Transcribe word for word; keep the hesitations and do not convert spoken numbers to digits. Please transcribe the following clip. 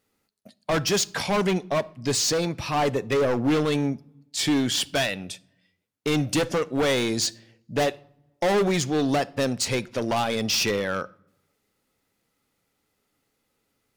are just carving up the same pie that they are willing to spend in different ways that always will let them take the lion's share.